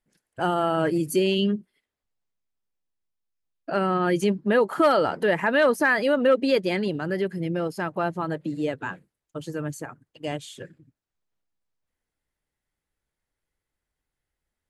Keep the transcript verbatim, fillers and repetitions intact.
呃，已经呃已经没有课了，对，还没有算，因为没有毕业典礼嘛，那就肯定没有算官方的毕业吧，我是这么想，应该是。